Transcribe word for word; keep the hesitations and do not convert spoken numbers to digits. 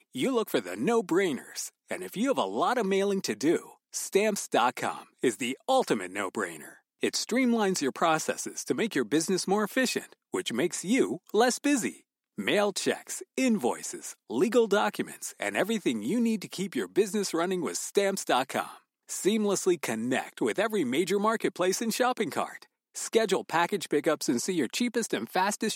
You look for the no-brainers, and if you have a lot of mailing to do, Stamps dot com is the ultimate no-brainer. It streamlines your processes to make your business more efficient, which makes you less busy. Mail checks, invoices, legal documents, and everything you need to keep your business running with Stamps dot com. Seamlessly connect with every major marketplace and shopping cart. Schedule package pickups and see your cheapest and fastest